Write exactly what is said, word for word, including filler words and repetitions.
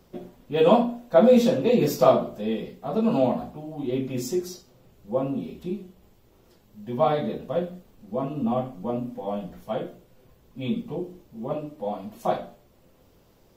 ಏನೋ ಕಮಿಷನ್ಗೆ ಎಷ್ಟಾಗುತ್ತೆ ಅದನ್ನು ನೋಡೋಣ. Two eighty six one eighty divided by one not one point five into one point five